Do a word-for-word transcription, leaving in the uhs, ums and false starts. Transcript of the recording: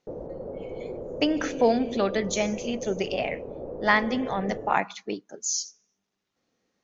Pink foam floated gently through the air, landing on the parked vehicles.